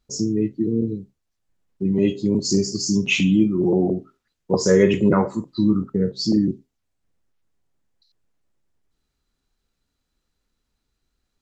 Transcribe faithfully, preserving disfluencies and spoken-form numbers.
assim, meio que um, tem meio que um sexto sentido, ou consegue adivinhar o futuro, que não é possível.